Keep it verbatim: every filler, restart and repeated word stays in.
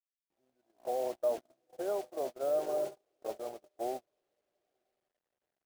Bem-vindo de volta ao seu programa, programa do povo.